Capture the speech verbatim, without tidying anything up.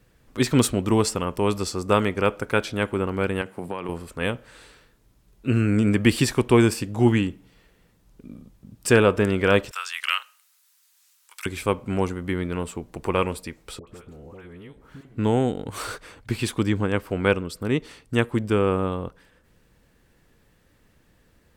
искам да съм от друга страна, т.е. да създам игра така, че някой да намери някакво валю в нея. Не бих искал той да си губи целият ден играйки тази игра. Въпреки това може би би ми доносило популярност и съответно ревеню, но бих искал да има някаква умерност, нали? Някой да